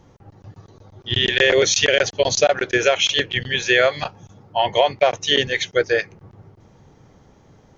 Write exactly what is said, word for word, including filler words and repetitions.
Il est aussi responsable des archives du muséum, en grande partie inexploitées.